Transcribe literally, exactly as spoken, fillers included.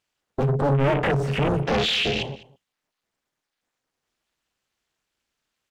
por bonecas vintage.